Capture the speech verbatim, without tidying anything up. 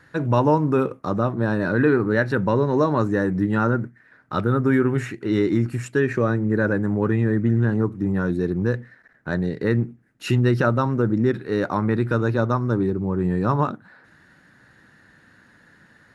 Bak, balondu adam, yani öyle bir, gerçi balon olamaz yani, dünyada adını duyurmuş, e, ilk üçte şu an girer, hani Mourinho'yu bilmeyen yok dünya üzerinde. Hani en Çin'deki adam da bilir, e, Amerika'daki adam da bilir Mourinho'yu, ama